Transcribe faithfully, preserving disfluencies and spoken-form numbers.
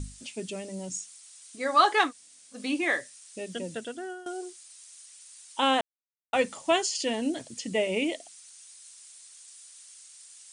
Thanks for joining us. You're welcome to be here. Good, good. Da, da, da, da. Uh, our question today